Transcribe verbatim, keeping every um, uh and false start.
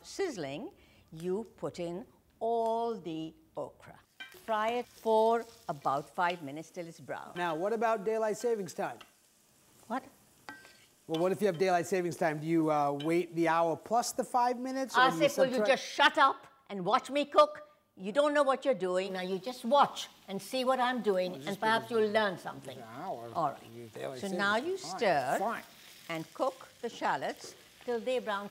sizzling, you put in all the okra. Fry it for about five minutes till it's brown. Now, what about daylight savings time? What? Well, what if you have daylight savings time? Do you uh, wait the hour plus the five minutes? Or Asif, will you just shut up and watch me cook? You don't know what you're doing. Now, you just watch and see what I'm doing, well, and perhaps you'll learn something. All right. So now you stir Fine. and cook the shallots till they brown